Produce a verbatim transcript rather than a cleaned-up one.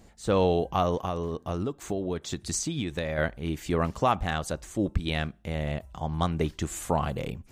So I'll I'll, I'll look forward to, to see you there if you're on Clubhouse at four p.m. Uh, on Monday to Friday.